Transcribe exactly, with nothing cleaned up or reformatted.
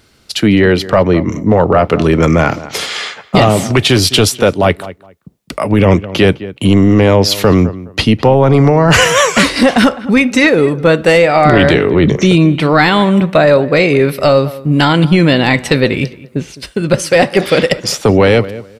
two years, probably more rapidly than that. Yes. Uh, which is just that, like, we don't get emails from people anymore. We do, but they are we do, we do. being drowned by a wave of non-human activity, is the best way I could put it. It's the way of